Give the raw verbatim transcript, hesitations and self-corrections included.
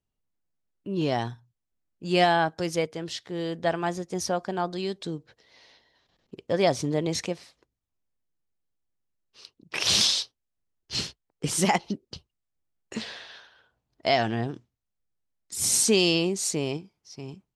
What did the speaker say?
Yeah. Yeah, pois é, temos que dar mais atenção ao canal do YouTube. Aliás, ainda nem sequer. Exato. É, não é? Sim, sim, sim.